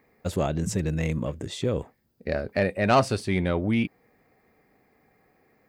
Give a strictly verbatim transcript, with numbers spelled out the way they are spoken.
That's why I didn't say the name of the show. Yeah, and and also so you know, we